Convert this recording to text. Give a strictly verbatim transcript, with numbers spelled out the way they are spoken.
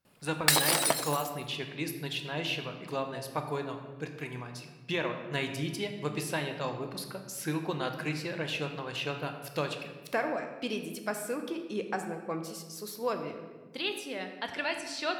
Запоминайте классный чек-лист начинающего и, главное, спокойного предпринимателя. Первое. Найдите в описании этого выпуска ссылку на открытие расчетного счета в точке. Второе. Перейдите по ссылке и ознакомьтесь с условиями. Третье. Открывайте счет